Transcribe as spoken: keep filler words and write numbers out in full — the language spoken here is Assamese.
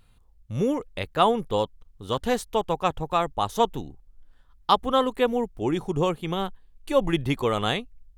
মোৰ একাউণ্টত যথেষ্ট টকা থকাৰ পাছতো আপোনালোকে মোৰ পৰিশোধৰ সীমা কিয় বৃদ্ধি কৰা নাই?